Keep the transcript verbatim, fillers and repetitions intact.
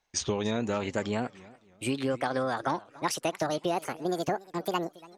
Historien d'art italien. Giulio Carlo Argan, l'architecte aurait pu être Benedetto Antelami.